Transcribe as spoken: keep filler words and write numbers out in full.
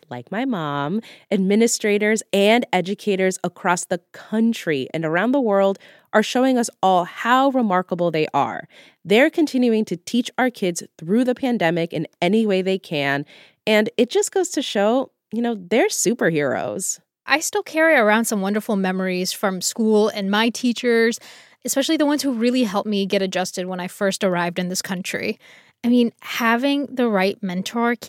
like my mom, administrators and educators across the country and around the world are showing us all how remarkable they are. They're continuing to teach our kids through the pandemic in any way they can, and it just goes to show, you know, they're superheroes. I still carry around some wonderful memories from school and my teachers, especially the ones who really helped me get adjusted when I first arrived in this country. I mean, having the right mentor